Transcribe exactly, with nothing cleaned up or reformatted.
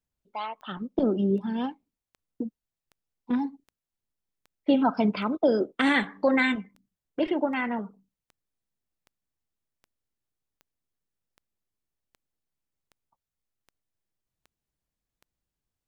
Ta thám tử gì hả? À, phim hoạt hình thám tử à, Conan. Biết phim Conan không?